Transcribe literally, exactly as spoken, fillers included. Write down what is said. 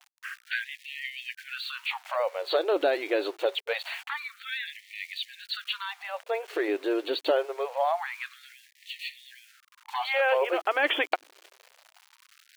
Essential promise. I no doubt you guys will touch base. How you find Vegas, man? It's such an ideal thing for you. Do just time to move on? Where you get yeah, you know, I'm actually.